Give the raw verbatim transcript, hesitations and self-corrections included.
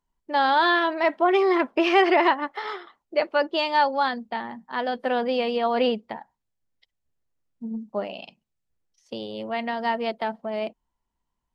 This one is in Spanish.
No, me ponen la piedra. Después, ¿quién aguanta al otro día y ahorita? Bueno, sí, bueno, Gaviota fue.